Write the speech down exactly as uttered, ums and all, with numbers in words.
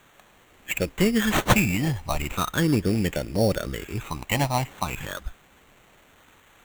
Strategisches Ziel war die Vereinigung mit der Nordarmee von General Faidherbe.